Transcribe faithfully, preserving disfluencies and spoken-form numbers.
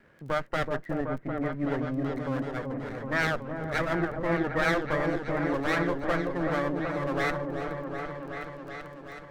best opportunity to give you a unique insight. Now, I understand the doubts, I understand the alignment questions, I understand a lot of